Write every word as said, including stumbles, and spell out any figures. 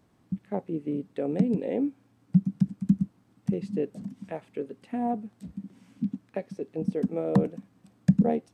copy the domain name, paste it after the tab, exit insert mode, right